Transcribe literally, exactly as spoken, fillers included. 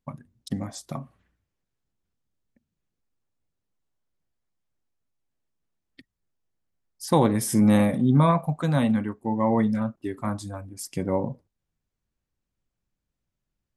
まで来ました。そうですね。今は国内の旅行が多いなっていう感じなんですけど、